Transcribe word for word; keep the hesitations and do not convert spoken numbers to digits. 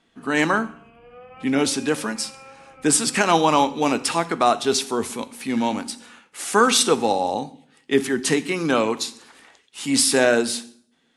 grammar? Do you notice the difference? This is kind of what I want to talk about just for a few moments. First of all, if you're taking notes, he says,